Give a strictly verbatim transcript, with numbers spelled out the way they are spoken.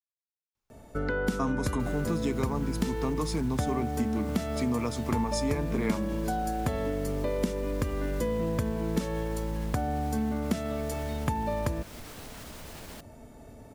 Ambos conjuntos llegaban disputándose no solo el título, sino la supremacía entre ambos.